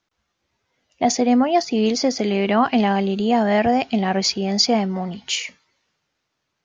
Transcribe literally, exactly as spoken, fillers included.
La ceremonia civil se celebró en la Galería Verde en la Residencia de Múnich.